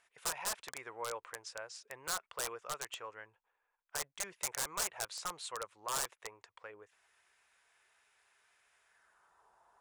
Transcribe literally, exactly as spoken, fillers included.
If I have to be the royal princess and not play with other children, I do think I might have some sort of live thing to play with.